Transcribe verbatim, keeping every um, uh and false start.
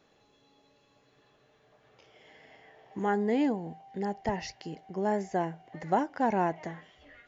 money наташки глаза два карата